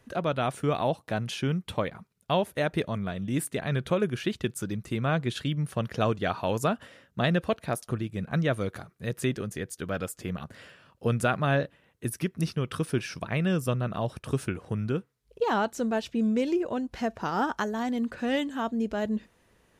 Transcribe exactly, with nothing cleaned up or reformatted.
aber dafür auch ganz schön teuer. Auf R P Online lest ihr eine tolle Geschichte zu dem Thema, geschrieben von Claudia Hauser. Meine Podcast-Kollegin Anja Wölker erzählt uns jetzt über das Thema. Und sag mal, es gibt nicht nur Trüffelschweine, sondern auch Trüffelhunde. Ja, zum Beispiel Millie und Peppa. Allein in Köln haben die beiden